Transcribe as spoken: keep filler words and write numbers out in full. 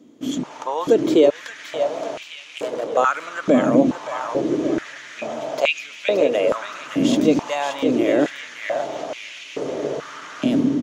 Hold the tip in the bottom of the barrel. Take your fingernail, stick down in here, and